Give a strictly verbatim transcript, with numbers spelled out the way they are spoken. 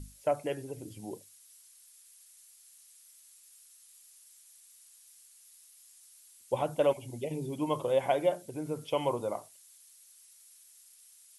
ساعة لعب زيادة في الأسبوع. وحتى لو مش مجهز هدومك ولا أي حاجة، بتنزل تشمر وتلعب.